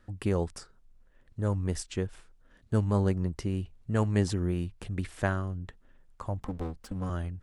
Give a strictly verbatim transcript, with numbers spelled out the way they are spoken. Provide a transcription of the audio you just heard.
guilt, no mischief, no malignity, no misery can be found comparable to mine.